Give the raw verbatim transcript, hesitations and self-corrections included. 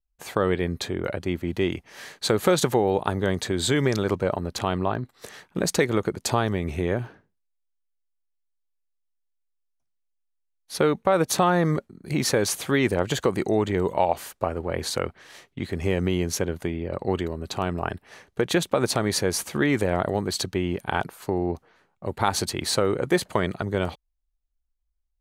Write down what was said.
throw it into a D V D. So first of all, I'm going to zoom in a little bit on the timeline. Let's take a look at the timing here. So by the time he says three there, I've just got the audio off, by the way, so you can hear me instead of the uh, audio on the timeline. But just by the time he says three there, I want this to be at full opacity. So at this point, I'm going to